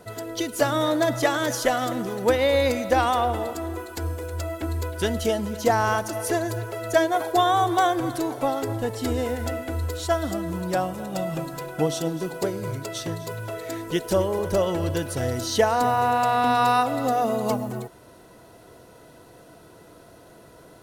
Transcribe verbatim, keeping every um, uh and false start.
去找那家乡的味道。整天驾着车在那画满图画的街上摇，陌生的灰尘也偷偷的在笑。